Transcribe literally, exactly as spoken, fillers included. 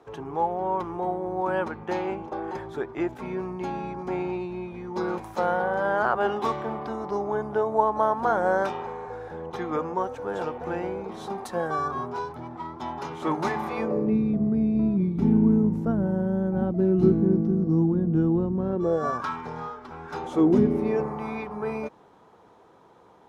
More and more every day. So if you need me, you will find I've been looking through the window of my mind to a much better place and time. So if you need me, you will find I've been looking through the window of my mind. So if you need me